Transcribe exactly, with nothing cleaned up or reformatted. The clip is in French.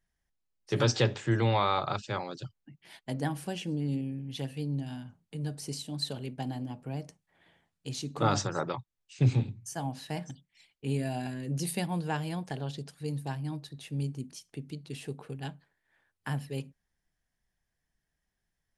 C'est pas ce qu'il y a de plus long à, à faire, on va dire. La dernière fois, je me, j'avais une, euh, une obsession sur les banana bread et j'ai Ah, ça, commencé j'adore. à en faire. Et euh, différentes variantes. Alors, j'ai trouvé une variante où tu mets des petites pépites de chocolat avec